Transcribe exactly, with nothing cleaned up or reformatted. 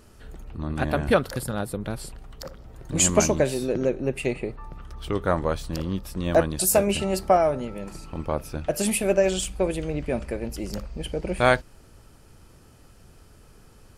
No nie. A tam piątkę znalazłem raz. Musisz poszukać le le lepsiej. Szukam właśnie i nic nie ma niestety. Czasami się nie spawni, więc... Pompacy. A coś mi się wydaje, że szybko będziemy mieli piątkę, więc easy. Wiesz, Piotruś? Tak.